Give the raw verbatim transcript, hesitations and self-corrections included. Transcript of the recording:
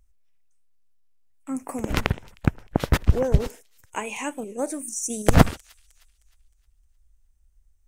Uncommon. Well, I have a lot of these.